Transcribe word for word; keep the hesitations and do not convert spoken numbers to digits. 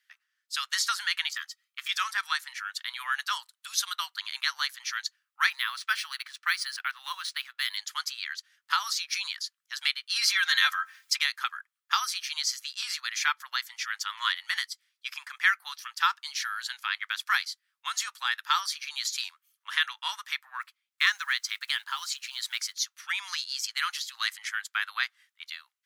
So this doesn't make any sense. If you don't have life insurance and you're an adult, do some adulting and get life insurance right now, especially because prices are the lowest they have been in twenty years. Policy Genius has made it easier than ever to get covered. Policy Genius is the easy way to shop for life insurance online. In minutes, you can compare quotes from top insurers and find your best price. Once you apply, the Policy Genius team will handle all the paperwork and the red tape. Again, Policy Genius makes it supremely easy. They don't just do life insurance, by the way. They do